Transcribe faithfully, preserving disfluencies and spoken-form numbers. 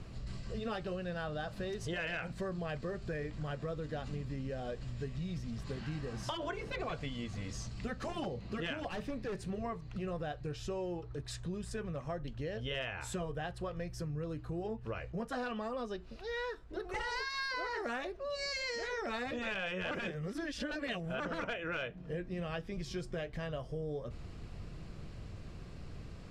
you know, I go in and out of that phase. Yeah, yeah. And for my birthday, my brother got me the uh, the Yeezys, the Adidas. Oh, what do you think about the Yeezys? They're cool. They're yeah. cool. I think that it's more of, you know, that they're so exclusive and they're hard to get. Yeah. So that's what makes them really cool. Right. Once I had them on, I was like, yeah, they're cool. They're all right. Yeah. They're all right. Yeah, yeah. Right. Let's sure let me uh, Right, right. It, you know, I think it's just that kind of whole